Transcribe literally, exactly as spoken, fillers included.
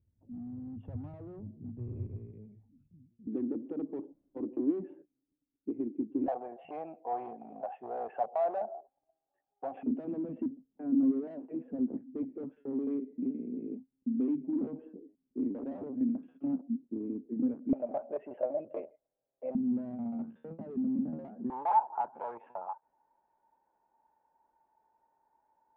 un llamado de, del doctor Portugués, que es el titular del C I E L hoy en la ciudad de Zapala, consultándome si hay novedades al respecto sobre eh, vehículos eh, varados en la zona de primera fila, más precisamente en la zona denominada La Atravesada.